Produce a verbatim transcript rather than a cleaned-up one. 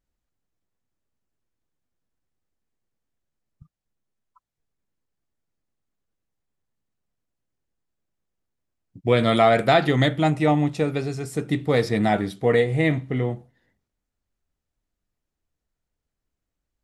Bueno, la verdad, yo me he planteado muchas veces este tipo de escenarios. Por ejemplo,